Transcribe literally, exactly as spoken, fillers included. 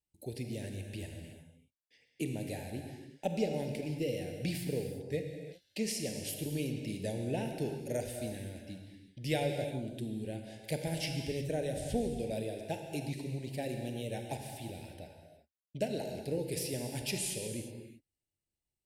quotidiani e piani. E magari abbiamo anche l'idea bifronte che siano strumenti da un lato raffinati, di alta cultura, capaci di penetrare a fondo la realtà e di comunicare in maniera affilata, dall'altro che siano accessori